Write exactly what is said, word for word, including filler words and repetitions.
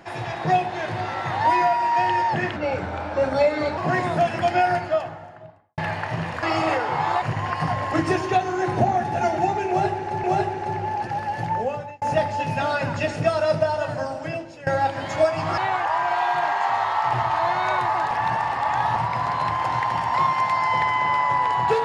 broken. We are the million people, the royal priesthood of America. Here. We just got a report that a woman, what, what? A woman in Section nine just got up out of her wheelchair after twenty minutes.